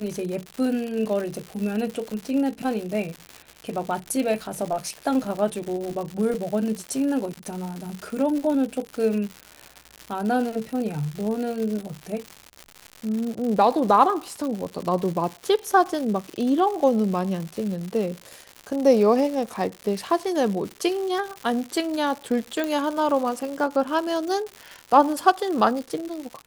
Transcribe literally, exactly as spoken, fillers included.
이제 예쁜 거를 이제 보면은 조금 찍는 편인데 이렇게 막 맛집에 가서 막 식당 가가지고 막 뭘 먹었는지 찍는 거 있잖아. 난 그런 거는 조금 안 하는 편이야. 너는 어때? 음, 음, 나도 나랑 비슷한 것 같다. 나도 맛집 사진 막 이런 거는 많이 안 찍는데, 근데 여행을 갈 때 사진을 뭐 찍냐, 안 찍냐, 둘 중에 하나로만 생각을 하면은 나는 사진 많이 찍는 것 같아.